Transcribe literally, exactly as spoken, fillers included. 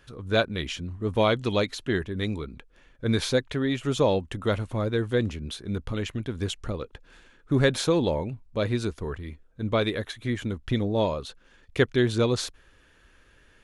of that nation revived the like spirit in England, and the sectaries resolved to gratify their vengeance in the punishment of this prelate, who had so long, by his authority, and by the execution of penal laws, kept their zealous